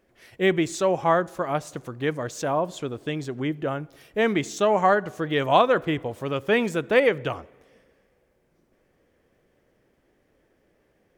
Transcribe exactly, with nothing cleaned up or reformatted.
It would be so hard for us to forgive ourselves for the things that we've done. It would be so hard to forgive other people for the things that they have done.